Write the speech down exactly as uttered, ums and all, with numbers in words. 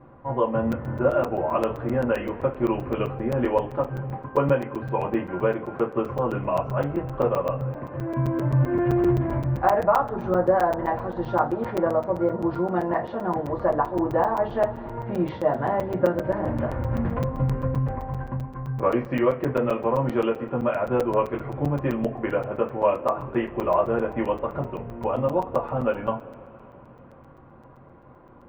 هذا من دأب على الخيانة يفكر في الاغتيال والقتل، والملك السعودي يبارك في اتصال مع سعيد قراراته. أربعة شهداء من الحشد الشعبي خلال صد هجوما شنه مسلحو داعش في شمال بغداد. رئيس يؤكد أن البرامج التي تم إعدادها في الحكومة المقبلة هدفها تحقيق العدالة والتقدم، وأن الوقت حان لنهضة